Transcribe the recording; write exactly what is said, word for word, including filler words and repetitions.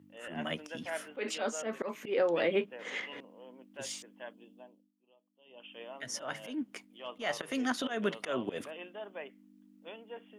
Eee, From my aslında teeth. Which are yıllardır several feet away. Belek'te uzun, ııı, It's müddet Təbriz'den Irak'ta Yeah, yaşayan, so I eee, think yeah, so I think yazar, that's what I would go yazar with. ve İlder Bey, önce siz